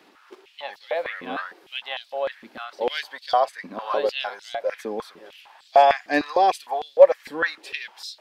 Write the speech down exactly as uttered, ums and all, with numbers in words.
Yeah, forever, you know. But yeah, always be casting. Always be casting. Always, oh, that is, that's awesome. Yeah. Uh, and last of all, what are three tips